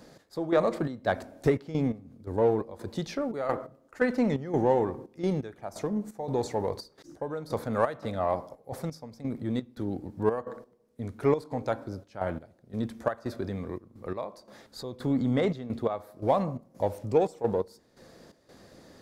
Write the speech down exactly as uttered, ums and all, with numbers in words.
So we are not really like taking the role of a teacher, we are creating a new role in the classroom for those robots. Problems of handwriting are often something you need to work in close contact with the child. Like you need to practice with him a lot. So to imagine to have one of those robots